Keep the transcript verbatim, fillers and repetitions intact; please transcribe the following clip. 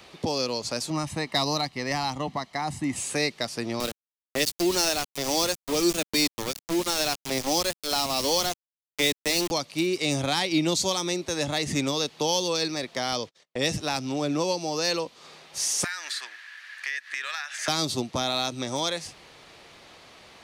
Poderosa, es una secadora que deja la ropa casi seca, señores. Es una de las mejores, vuelvo y repito, es una de las mejores lavadoras que tengo aquí en Ray, y no solamente de Ray, sino de todo el mercado. Es la, el nuevo modelo Samsung, que tiró la Samsung para las mejores